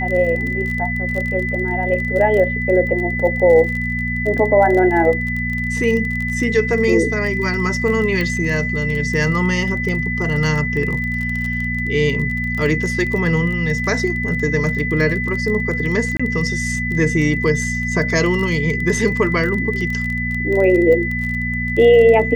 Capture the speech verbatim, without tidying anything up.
daré un vistazo, porque el tema de la lectura yo sí que lo tengo un poco, un poco abandonado. Sí, sí, yo también sí. estaba igual, más con la universidad. La universidad no me deja tiempo para nada, pero eh, ahorita estoy como en un espacio antes de matricular el próximo cuatrimestre, entonces decidí pues sacar uno y desempolvarlo un poquito. Muy bien. Y así